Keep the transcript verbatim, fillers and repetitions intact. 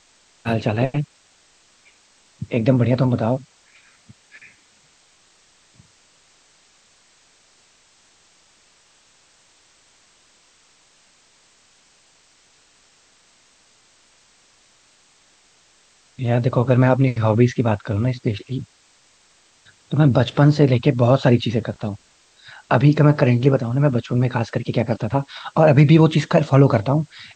हाल चाल है। एकदम बढ़िया, तुम बताओ। यार देखो, अगर मैं अपनी हॉबीज की बात करूँ ना स्पेशली, तो मैं बचपन से लेके बहुत सारी चीजें करता हूँ। अभी का मैं करेंटली बताऊँ ना, मैं बचपन में खास करके क्या करता था और अभी भी वो चीज कर फॉलो करता हूँ।